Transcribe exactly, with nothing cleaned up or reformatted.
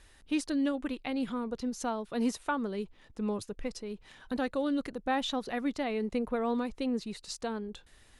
He's done nobody any harm but himself, and his family, the more's the pity, and I go and look at the bare shelves every day and think where all my things used to stand.